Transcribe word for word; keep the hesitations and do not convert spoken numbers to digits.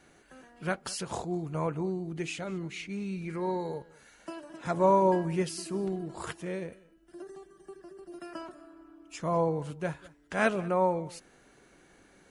رقص خونالود شمشیر و هوای سوخته. چارده قرن است